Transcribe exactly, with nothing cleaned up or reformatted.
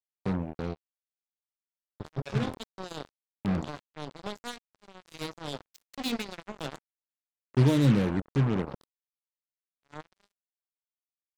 있는데 그거는 내가 유튜브로